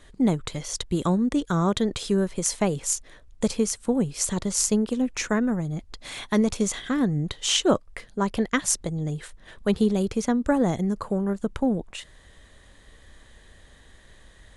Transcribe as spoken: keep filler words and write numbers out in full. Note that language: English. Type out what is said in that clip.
noticed beyond the ardent hue of his face that his voice had a singular tremor in it, and that his hand shook like an aspen leaf when he laid his umbrella in the corner of the porch.